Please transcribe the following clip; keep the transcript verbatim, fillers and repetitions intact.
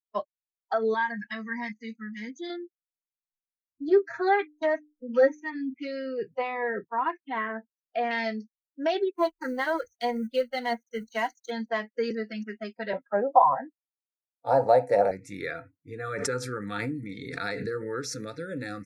a lot of overhead supervision. You could just listen to their broadcast and maybe take some notes and give them as suggestions that these are things that they could improve on. I like that idea. You know, it does remind me, I there were some other announcements